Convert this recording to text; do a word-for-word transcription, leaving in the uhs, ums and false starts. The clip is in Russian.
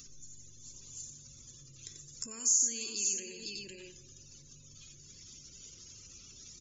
Классные игры, игры.